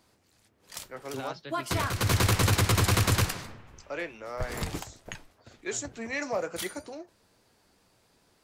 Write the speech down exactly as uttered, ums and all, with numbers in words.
Watch out! अरे nice, इसने grenade मारा था, देखा तू?